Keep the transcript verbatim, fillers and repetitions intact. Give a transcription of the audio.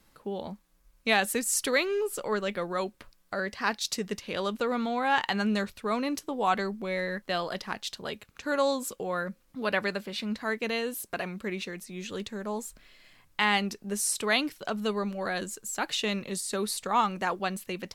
Cool. Yeah, so strings or like a rope are attached to the tail of the remora, and then they're thrown into the water where they'll attach to like turtles or whatever the fishing target is, but I'm pretty sure it's usually turtles. And the strength of the remora's suction is so strong that once they've